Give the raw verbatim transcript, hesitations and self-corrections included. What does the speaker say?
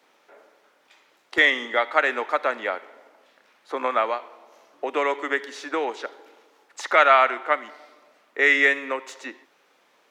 権威が彼の肩にある。その名は驚くべき指導者、力ある神、永遠の父。